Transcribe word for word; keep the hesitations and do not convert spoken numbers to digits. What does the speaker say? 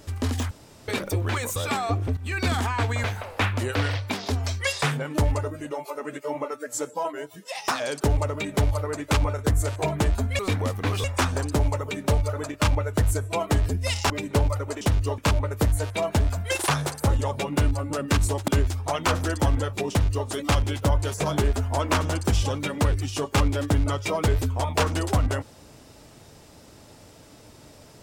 You know how we hear me. Them don't matter really, don't matter really, don't matter except for me. Yeah, don't matter really, don't matter really, don't matter except for me. Them don't matter really, don't matter really, don't matter except for me. Really don't matter really, don't matter except for me. Fire on them and we mix up late. And every man we push drugs in the darkest alley. And a meditation them we issue on them in a trolley. And burn the one them.